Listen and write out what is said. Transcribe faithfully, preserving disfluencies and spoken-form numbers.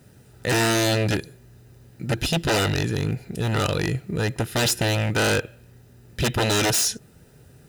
And the people are amazing in Raleigh. Like, the first thing that people notice